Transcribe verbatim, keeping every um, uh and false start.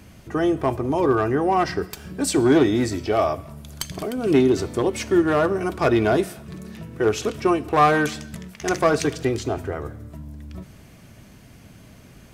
drain pump and motor on your washer. It's a really easy job. All you're going to need is a Phillips screwdriver and a putty knife, a pair of slip joint pliers, and a five sixteenths nut driver.